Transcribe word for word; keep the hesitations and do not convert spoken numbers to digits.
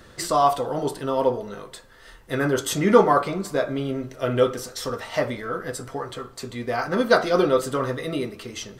soft or almost inaudible note. And then there's tenuto markings that mean a note that's sort of heavier. It's important to, to do that. And then we've got the other notes that don't have any indication.